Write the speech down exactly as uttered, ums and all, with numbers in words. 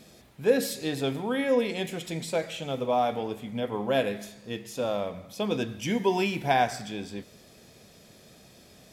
This is a really interesting section of the Bible if you've never read it. It's uh, some of the Jubilee passages.